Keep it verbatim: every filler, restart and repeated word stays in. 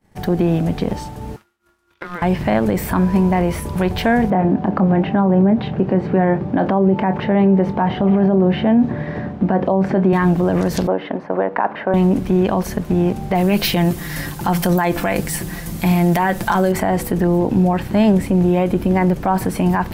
two D images. iFile is something that is richer than a conventional image because we are not only capturing the spatial resolution but also the angular resolution. So we're capturing the, also the direction of the light rays, and that allows us to do more things in the editing and the processing after